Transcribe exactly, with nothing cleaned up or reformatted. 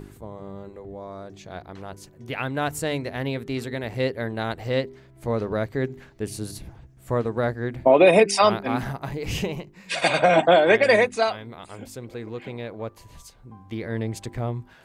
fun to watch. I, I'm not I'm not saying that any of these are gonna hit or not hit. For the record, this is for the record. Oh, they hit something. I, I, I, They're gonna hit something. I'm, I'm simply looking at what the earnings to come.